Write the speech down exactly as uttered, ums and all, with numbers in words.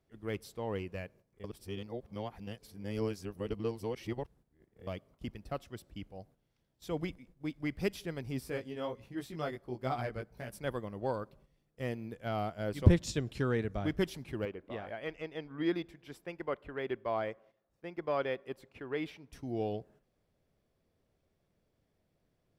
a great story that like keep in touch with people. So we, we, we pitched him, and he said, you know, you seem like a cool guy, but that's never going to work. And uh, uh, you so pitched him curated by. We pitched him curated by. Yeah. Yeah. And, and, and really to just think about curated by, think about it, it's a curation tool